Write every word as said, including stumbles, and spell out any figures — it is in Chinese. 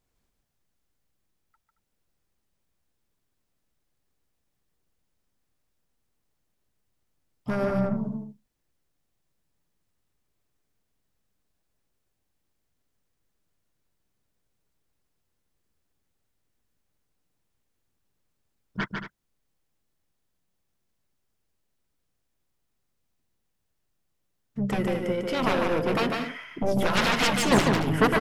嗯，对对对，这个我觉得主要是看技术，你说